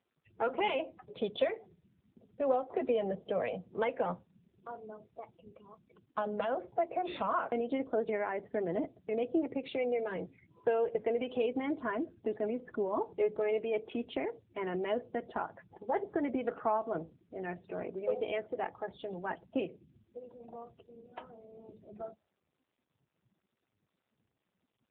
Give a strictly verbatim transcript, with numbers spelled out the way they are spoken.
Okay, teacher. Who else could be in the story? Michael. A mouse that can talk. A mouse that can talk. I need you to close your eyes for a minute. You're making a picture in your mind. So it's going to be caveman time. There's going to be school. There's going to be a teacher and a mouse that talks. What's going to be the problem in our story? We need to answer that question. What? Keith?